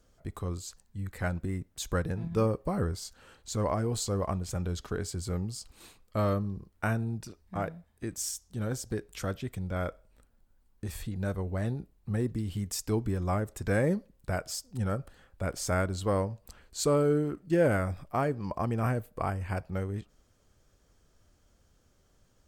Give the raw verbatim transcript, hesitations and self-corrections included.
because you can be spreading mm-hmm. the virus. So I also understand those criticisms. Um, and mm-hmm. I, it's, you know, it's a bit tragic in that if he never went, maybe he'd still be alive today. That's, you know, that's sad as well. So yeah, I, I mean, I have, I had no issue.